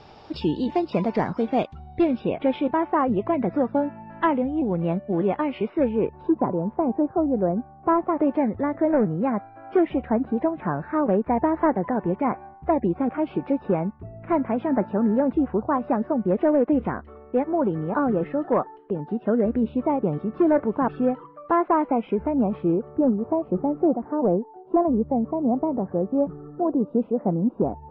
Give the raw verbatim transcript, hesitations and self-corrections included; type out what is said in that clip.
不取一分钱的转会费，并且这是巴萨一贯的作风。二零一五年五月二十四日，西甲联赛最后一轮，巴萨对阵拉科鲁尼亚，这是传奇中场哈维在巴萨的告别战。在比赛开始之前，看台上的球迷用巨幅画像送别这位队长，连穆里尼奥也说过，顶级球员必须在顶级俱乐部挂靴。巴萨在十三年时便与三十三岁的哈维签了一份三年半的合约，目的其实很明显，